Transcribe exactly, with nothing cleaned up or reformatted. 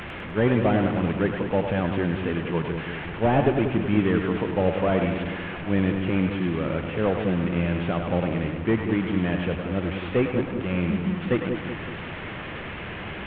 Great environment, one of the great football towns here in the state of Georgia. Glad that we could be there for Football Fridays when it came to uh, Carrollton and South Paulding in a big region matchup, another statement game, statement